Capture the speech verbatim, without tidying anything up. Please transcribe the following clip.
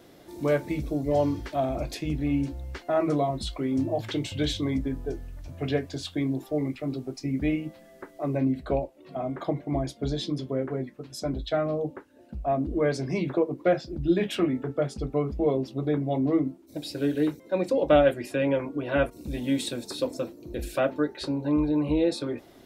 where people want uh, a T V and a large screen. Often traditionally the, the, the projector screen will fall in front of the T V, and then you've got um, compromised positions of where, where you put the centre channel. Um, whereas in here you've got the best, literally the best of both worlds within one room. Absolutely. And we thought about everything, and we have the use of sort of the, the fabrics and things in here. So we